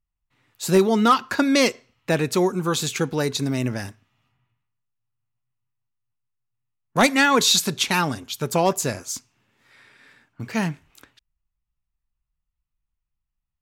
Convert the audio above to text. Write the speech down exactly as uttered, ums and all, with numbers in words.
So they will not commit that it's Orton versus Triple H in the main event. Right now, it's just a challenge. That's all it says. Okay.